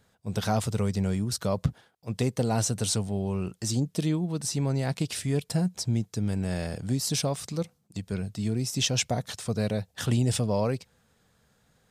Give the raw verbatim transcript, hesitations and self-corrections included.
Und dann kauft ihr euch die neue Ausgabe. Und dort lesen ihr sowohl ein Interview, das Simon Jägi geführt hat, mit einem Wissenschaftler über den juristischen Aspekt von dieser kleinen Verwahrung.